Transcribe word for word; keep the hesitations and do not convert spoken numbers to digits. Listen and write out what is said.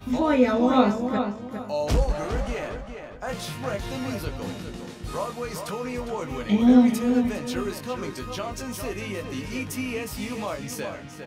Voia, voia. All over again at Shrek the Musical. Broadway's Tony Award-winning fairy tale adventure is coming to Johnson City at the E T S U Martin Center.